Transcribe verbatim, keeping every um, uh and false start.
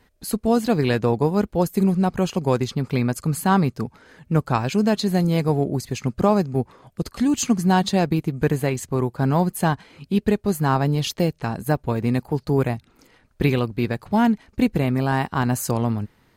su pozdravile dogovor postignut na prošlogodišnjem klimatskom samitu, no kažu da će za njegovu uspješnu provedbu od ključnog značaja biti brza isporuka novca i prepoznavanje šteta za pojedine kulture. Prilog Bive Kwan pripremila je Ana Solomon.